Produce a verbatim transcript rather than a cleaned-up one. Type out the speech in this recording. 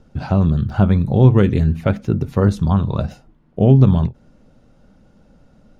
Helman having already infected the first monolith, all the monoliths